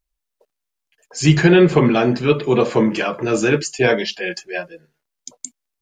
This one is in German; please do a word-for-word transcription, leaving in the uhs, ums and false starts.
Sie können vom Landwirt oder vom Gärtner selbst hergestellt werden.